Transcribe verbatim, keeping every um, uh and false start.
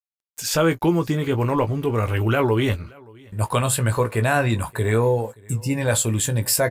sabe cómo tiene que ponerlo a punto para regularlo bien. Nos conoce mejor que nadie, nos creó y tiene la solución exacta